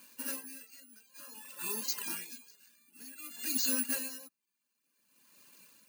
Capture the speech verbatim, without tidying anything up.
Little piece of hell.